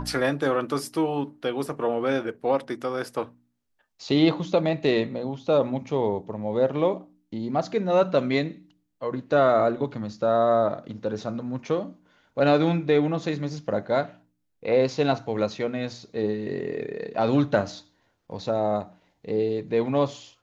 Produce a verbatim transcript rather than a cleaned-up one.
Excelente, bro. Entonces tú te gusta promover el deporte y todo esto. Sí, justamente me gusta mucho promoverlo y más que nada también ahorita algo que me está interesando mucho, bueno, de, un, de unos seis meses para acá, es en las poblaciones eh, adultas, o sea, eh, de unos